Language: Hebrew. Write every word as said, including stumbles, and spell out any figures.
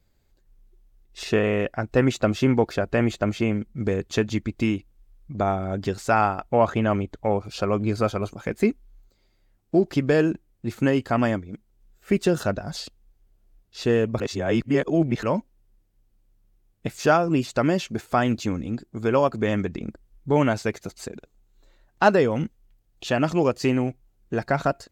שאתם משתמשים בו כשאתם משתמשים ב-צ'אט ג'י פי טי בגרסה או החינמית או שלוש, גרסה שלוש וחצי, הוא קיבל לפני כמה ימים פיצ'ר חדש, שבחשייה הוא בכלו אפשר להשתמש בפיין טיונינג ולא רק באמבדינג. בואו נעשה קצת סדר. עד היום, כשאנחנו רצינו לקחת